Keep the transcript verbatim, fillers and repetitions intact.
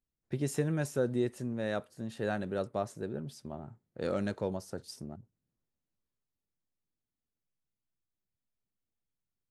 Peki senin mesela diyetin ve yaptığın şeylerle biraz bahsedebilir misin bana? Ee, örnek olması açısından.